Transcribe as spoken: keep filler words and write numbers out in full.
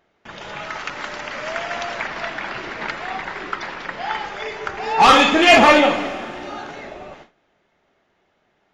और इसलिए भाइयों